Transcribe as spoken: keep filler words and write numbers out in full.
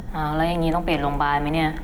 อ้าวแล้วอย่างนี้ต้องเปลี่ยนโรงพยาบาลไหมเนี่ย